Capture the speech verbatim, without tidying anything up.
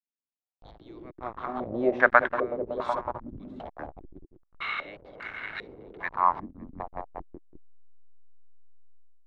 Il y aura pas un échappatoire possible et qui est un